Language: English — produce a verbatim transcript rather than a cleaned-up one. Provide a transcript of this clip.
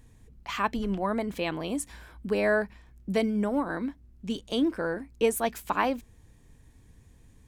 happy Mormon families where the norm, the anchor, is like five